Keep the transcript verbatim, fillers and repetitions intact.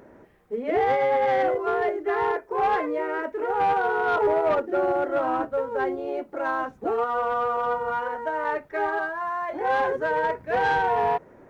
Ой, да коня троду роду за непростого, да кая за кая.